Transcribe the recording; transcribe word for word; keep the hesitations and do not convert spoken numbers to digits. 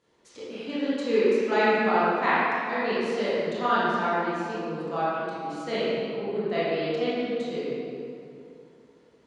hitherto explained by the fact that only at certain times are these symbols likely to be seen, or could they be attended to?